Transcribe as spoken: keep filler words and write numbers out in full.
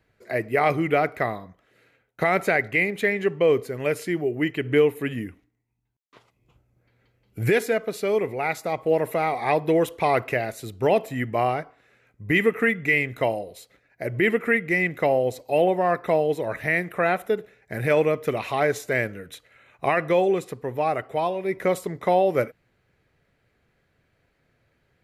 at yahoo dot com. Contact Game Changer Boats and let's see what we can build for you. This episode of Last Stop Waterfowl Outdoors Podcast is brought to you by Beaver Creek Game Calls. At Beaver Creek Game Calls, all of our calls are handcrafted and held up to the highest standards. Our goal is to provide a quality custom call that